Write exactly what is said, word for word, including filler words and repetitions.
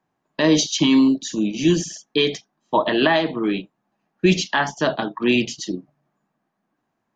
urged him to use it for a library, which Astor agreed to.